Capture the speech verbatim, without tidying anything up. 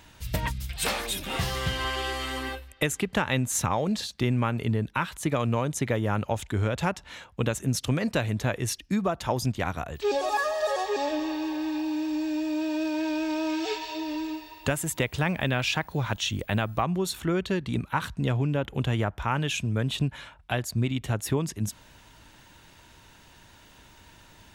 Es gibt da einen Sound, den man in den achtziger und neunziger Jahren oft gehört hat, und das Instrument dahinter ist über tausend Jahre alt. Das ist der Klang einer Shakuhachi, einer Bambusflöte, die im achten Jahrhundert unter japanischen Mönchen als Meditationsinstrument